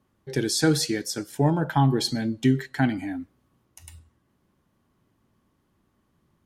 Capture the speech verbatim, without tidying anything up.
associates of former Congressman Duke Cunningham.